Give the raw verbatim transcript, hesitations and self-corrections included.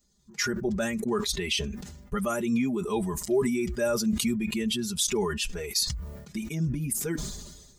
Triple Bank Workstation, providing you with over forty-eight thousand cubic inches of storage space. The M B thirty